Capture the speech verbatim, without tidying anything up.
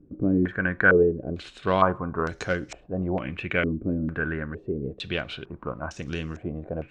a player who's going to go in and thrive under a coach, then you want him to go and play under Liam Raffinia, to be absolutely blunt. I think Liam Raffinia is going to